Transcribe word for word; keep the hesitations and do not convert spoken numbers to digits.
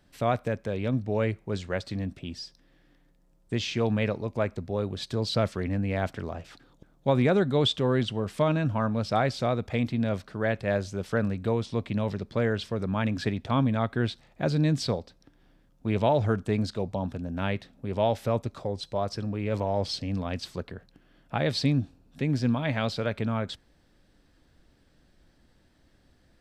thought that the young boy was resting in peace. This show made it look like the boy was still suffering in the afterlife. While the other ghost stories were fun and harmless, I saw the painting of Corette as the friendly ghost looking over the players for the Mining City Tommyknockers as an insult. We have all heard things go bump in the night. We have all felt the cold spots, and we have all seen lights flicker. I have seen things in my house that I cannot explain.